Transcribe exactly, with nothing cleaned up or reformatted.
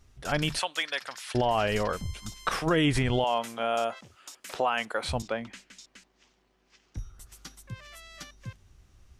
I need something that can fly, or crazy long uh, plank or something.